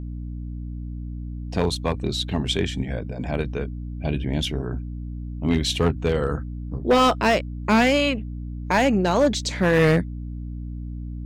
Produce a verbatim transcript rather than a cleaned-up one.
Tell us about this conversation you had then. How did that, how did you answer her? I mean, we start there. Well, I, I, I acknowledged her